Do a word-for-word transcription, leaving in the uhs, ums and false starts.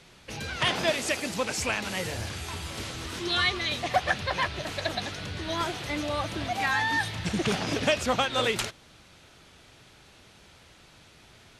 And thirty seconds for the Slaminator. Slimy. Lots and lots of guns. That's right, Lily.